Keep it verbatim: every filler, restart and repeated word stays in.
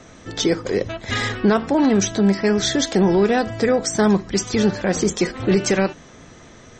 Чехове. Напомним, что Михаил Шишкин – лауреат трех самых престижных российских литературных